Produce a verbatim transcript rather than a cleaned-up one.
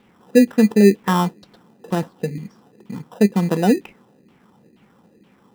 To simply ask questions, click on the link